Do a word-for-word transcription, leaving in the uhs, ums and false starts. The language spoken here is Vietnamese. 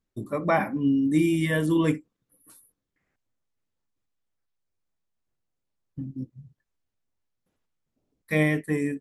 của các bạn đi ờ, du lịch. Ok thì